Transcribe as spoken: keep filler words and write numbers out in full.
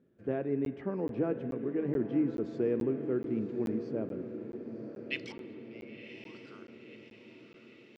that in eternal judgment, we're going to hear Jesus say in Luke thirteen twenty-seven,